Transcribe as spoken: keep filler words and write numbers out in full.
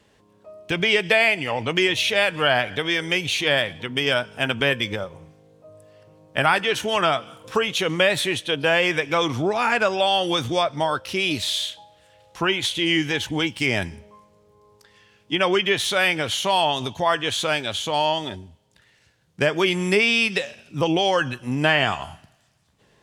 To be a Daniel, to be a Shadrach, to be a Meshach, to be a, an Abednego. And I just want to preach a message today that goes right along with what Marquise preached to you this weekend. You know, we just sang a song, the choir just sang a song, and that we need the Lord now.